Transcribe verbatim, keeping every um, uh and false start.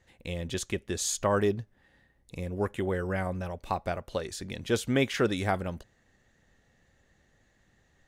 and just get this started and work your way around. That'll pop out of place. Again, just make sure that you have it on.